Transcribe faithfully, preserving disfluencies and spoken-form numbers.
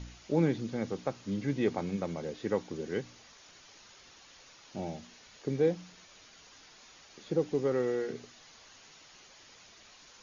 오늘 신청해서 딱 이 주 뒤에 받는단 말이야, 실업급여를. 어, 근데 실업급여를